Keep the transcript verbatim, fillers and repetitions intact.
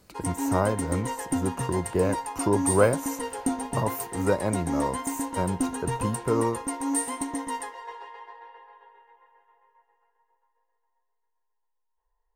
in silence the prog progress of the animals, and the people